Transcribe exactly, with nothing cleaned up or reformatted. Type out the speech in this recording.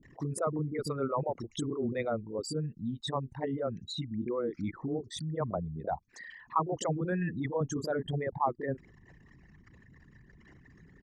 군사분계선을 넘어 북쪽으로 운행한 것은 이천팔 년 십일월 이후 십 년 만입니다. 한국 정부는 이번 조사를 통해 파악된